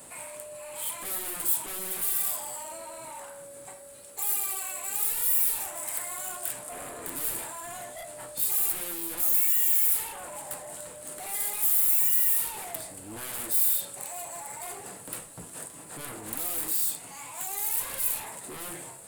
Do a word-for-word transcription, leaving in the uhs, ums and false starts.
Nice. Very nice. Okay.